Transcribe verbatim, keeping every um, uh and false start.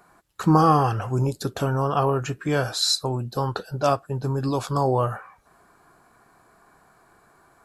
Come on, we need to turn on our G P S so we don't end up in the middle of nowhere.